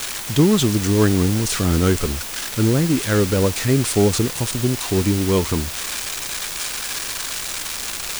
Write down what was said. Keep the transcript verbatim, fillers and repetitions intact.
The doors of the drawing room were thrown open, and Lady Arabella came forth and offered them cordial welcome.